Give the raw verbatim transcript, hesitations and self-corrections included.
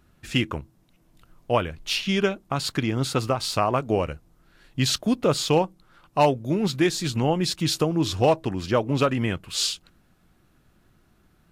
ficam: olha, tira as crianças da sala agora. Escuta só alguns desses nomes que estão nos rótulos de alguns alimentos.